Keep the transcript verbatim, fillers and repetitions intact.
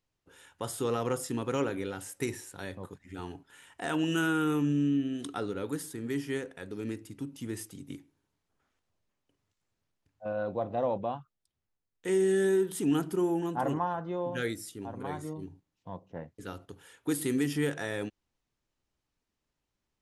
Passo alla prossima parola che è la stessa, ecco, Ok. diciamo. È un... ehm, allora, questo invece è dove metti tutti i vestiti. Eh, guardaroba? Eh, sì, un altro, un altro nome. Armadio? Bravissimo, Armadio? bravissimo. Ok. Esatto. Questo invece è